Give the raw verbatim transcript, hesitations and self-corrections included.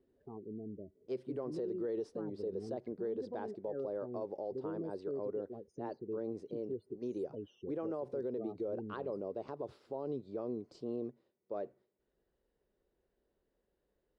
can't remember. If you don't say the greatest, then you say the second greatest basketball player of all time as your odor. That brings in media. We don't know if they're going to be good. I don't know. They have a fun, young team, but